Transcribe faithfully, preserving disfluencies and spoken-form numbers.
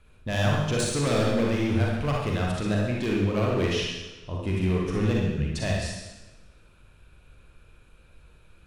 Now, just to learn whether you have pluck enough to let me do what I wish, I'll give you a preliminary test.